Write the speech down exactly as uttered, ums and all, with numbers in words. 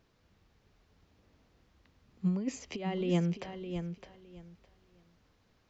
мыс фиолент